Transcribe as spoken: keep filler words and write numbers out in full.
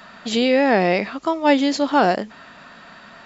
G right how come Y J so hard